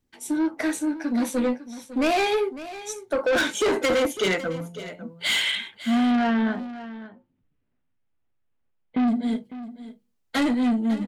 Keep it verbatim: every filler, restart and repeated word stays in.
そうか、そうか、まあ、それ、ねえ、ところによってですけれどもね。ああ、うんうんうんうんうんうんうん